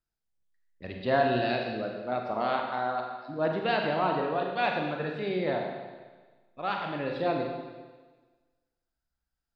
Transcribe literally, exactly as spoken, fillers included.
يا رجال الواجبات صراحة، الواجبات يا راجل، الواجبات المدرسية صراحة من الأشياء اللي